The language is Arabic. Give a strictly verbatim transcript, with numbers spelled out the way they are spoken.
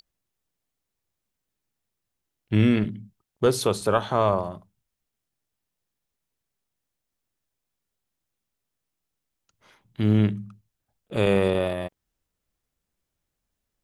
امم بس هو الصراحة. امم